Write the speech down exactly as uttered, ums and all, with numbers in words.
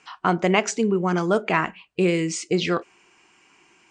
Um, the next thing we want to look at is, is your